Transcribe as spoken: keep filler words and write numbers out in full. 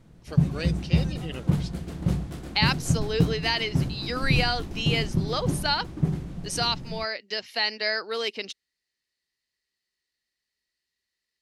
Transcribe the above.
From Grand Canyon University. Absolutely. That is Uriel Diaz-Losa, the sophomore defender, really contributing